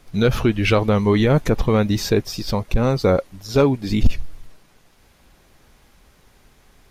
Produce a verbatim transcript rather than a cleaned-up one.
neuf rue du Jardin Moya, quatre-vingt-dix-sept, six cent quinze à Dzaoudzi